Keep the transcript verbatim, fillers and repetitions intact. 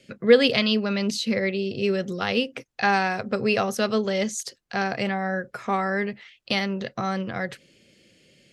really any women's charity you would like. Uh, but we also have a list uh, in our card and on our